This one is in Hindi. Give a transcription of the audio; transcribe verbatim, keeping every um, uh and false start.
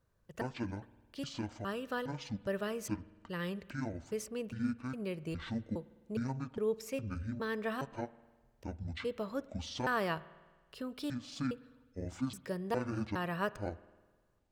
कि सफाई वाला सुपरवाइजर क्लाइंट के ऑफिस में दिए गए निर्देशों को नियमित रूप से नहीं मान रहा था, तब मुझे बहुत गुस्सा आया क्योंकि इससे ऑफिस गंदा रह जा रहा था।